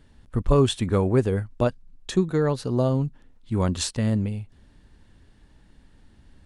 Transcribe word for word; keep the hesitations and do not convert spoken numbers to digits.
Proposed to go with her, but two girls alone, you understand me.